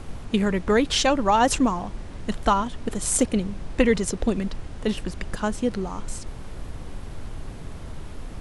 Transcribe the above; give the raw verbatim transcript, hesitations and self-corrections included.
He heard a great shout arise from all, and thought with a sickening, bitter disappointment that it was because he had lost.